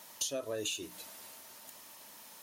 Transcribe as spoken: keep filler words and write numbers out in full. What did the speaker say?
s'ha reeixit.